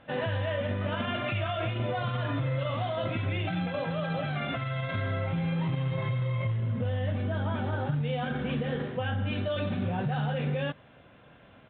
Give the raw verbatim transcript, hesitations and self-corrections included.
Despacito y alarga.